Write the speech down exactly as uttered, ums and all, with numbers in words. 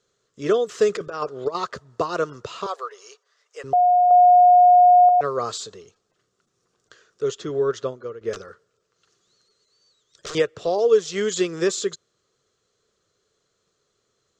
You don't think about rock bottom poverty in generosity. Those two words don't go together. Yet Paul is using this